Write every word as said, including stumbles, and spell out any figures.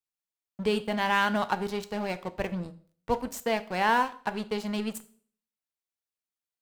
dejte na ráno a vyřešte ho jako první. Pokud jste jako já a víte, že nejvíc